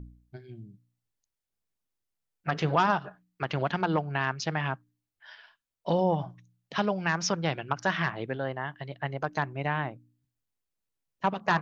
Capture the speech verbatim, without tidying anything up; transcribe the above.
อืมหมายถึงว่าหมายถึงว่าถ้ามันลงน้ำใช่ไหมครับโอ้ถ้าลงน้ำส่วนใหญ่มันมักจะหายไปเลยนะอันนี้อันนี้ประกันไม่ได้ถ้าประกัน